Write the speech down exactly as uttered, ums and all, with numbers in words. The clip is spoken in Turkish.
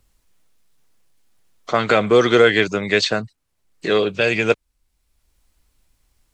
Kankam Burger'a girdim geçen. Ya, belgeler